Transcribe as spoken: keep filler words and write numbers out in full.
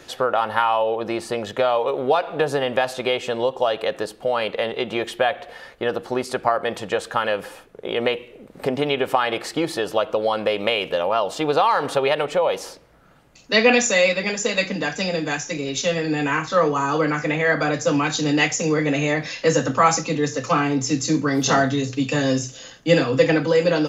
expert on how these things go. What does an investigation look like at this point? And do you expect, you know, the police department to just kind of you know, make continue to find excuses like the one they made that, oh, well, she was armed, so we had no choice? They're going to say they're going to say they're conducting an investigation, and then after a while, we're not going to hear about it so much. And the next thing we're going to hear is that the prosecutors declined to to bring charges because, you know, they're going to blame it on the